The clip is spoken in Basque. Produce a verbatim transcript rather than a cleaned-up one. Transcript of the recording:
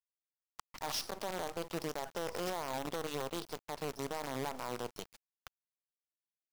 Askotan galdetu didate ea ondoriorik ekarri didan lan aldetik.